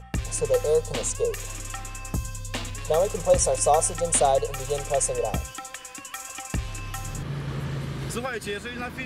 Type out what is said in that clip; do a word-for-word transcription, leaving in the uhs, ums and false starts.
so that air can escape. Now we can place our sausage inside and begin pressing it out.